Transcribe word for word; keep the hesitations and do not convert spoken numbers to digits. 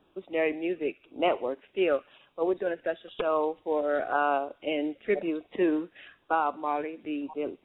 Revolutionary Music Network still. But we're doing a special show for uh, in tribute to Bob Marley, the, the